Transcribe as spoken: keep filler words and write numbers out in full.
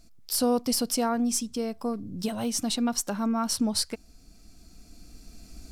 co ty sociální sítě jako dělají s našima vztahama, s mozkem.